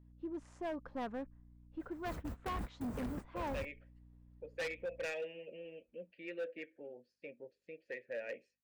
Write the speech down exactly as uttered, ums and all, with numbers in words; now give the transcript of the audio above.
He was so clever. He could reckon fractions in his head. Consegue, consegue comprar um, um, um quilo aqui por cinco, seis reais.